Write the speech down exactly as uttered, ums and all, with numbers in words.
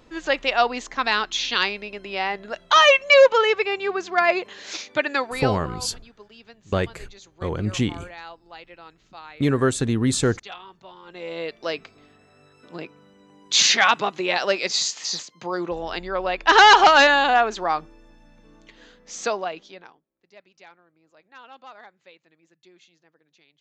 It's like they always come out shining in the end. Like, I knew believing in you was right. But in the real Forms, world, when you believe in someone, like they just rip O M G. Your heart out, light it on fire, university research, stomp on it, like, like, chop up the, like, it's just, it's just brutal. And you're like, oh, yeah, I was wrong. So, like, you know, the Debbie Downer in me is like, no, don't bother having faith in him. He's a douche. He's never going to change.